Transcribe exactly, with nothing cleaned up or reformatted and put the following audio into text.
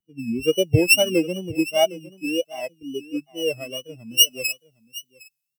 बहुत सारे लोगों ने मुझे कहा कि आप लिखित के हालात हमें